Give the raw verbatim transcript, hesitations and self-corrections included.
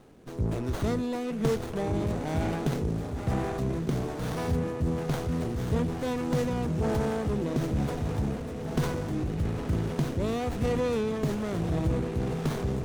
And the sunlight hits my eyes, something without wonderland. Well, pity on my mind.